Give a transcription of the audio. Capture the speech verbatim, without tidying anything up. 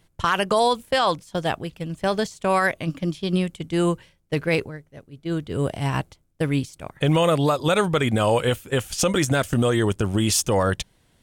pot of gold filled so that we can fill the store and continue to do the great work that we do do at the Restore. And Mona, let, let everybody know, if, if somebody's not familiar with the Restore,